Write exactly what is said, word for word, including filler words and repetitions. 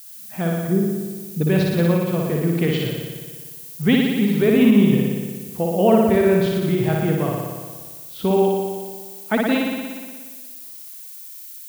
have the best levels of education, which is very needed for all parents to be happy about. So I think